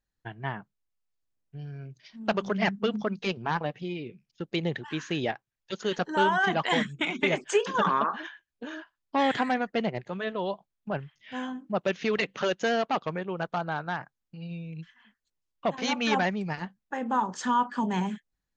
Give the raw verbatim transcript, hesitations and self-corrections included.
นั้นน่ะอืมอืแต่เป็นคนแอบปลื้มคนมเก่งมากเลยพี่คือปีหนึ่งถึงปีสี่อ่ะก็คือจะปลื้เลิมทีศ ละคนเปลี่ยน จริงเหรอ โอ้ทำไมมันเป็นอย่างนั้นก็ไม่รู้เหมือนแล้วเหมือนเป็นฟิลเด็กเพอเจอร์เปล่าก็ไม่รู้นะตอนนั้นอ่ะอืมของแล้วพี่มีเราเราไหมมีไหมไปบอกชอบเขาไหม